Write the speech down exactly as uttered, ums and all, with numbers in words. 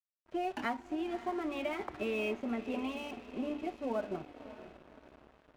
que así de esa manera eh, se mantiene limpio su horno.